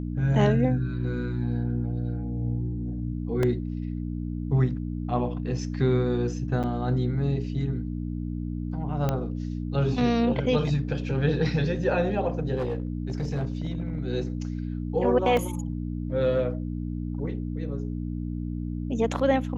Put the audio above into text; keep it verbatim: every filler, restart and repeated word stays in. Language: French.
Tu vu? Heu, oui, oui. Alors, est-ce que c'est un animé, film? Ah, là je suis Mmh, là c'est là je suis perturbé. J'ai j'ai dit animé alors que tu as dit réel. Est-ce que c'est un film? Est-ce oh là ouais, c là! Heu, oui, oui, vas-y. il y a trop d'informations.